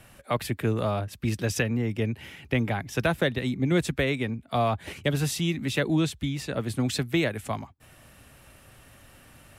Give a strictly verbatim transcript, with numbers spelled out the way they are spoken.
oksekød og spise lasagne igen dengang. Så der faldt jeg i. Men nu er jeg tilbage igen. Og jeg vil så sige, hvis jeg er ude at spise, og hvis nogen serverer det for mig,